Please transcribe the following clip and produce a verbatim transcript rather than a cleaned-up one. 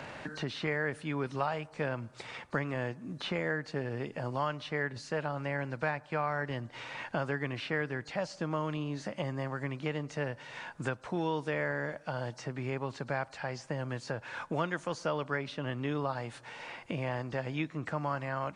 to share. If you would like, um, bring a chair to a lawn chair to sit on there in the backyard, and uh, they're going to share their testimonies, and then we're going to get into the pool there uh, to be able to baptize them. It's a wonderful celebration, a new life, and uh, you can come on out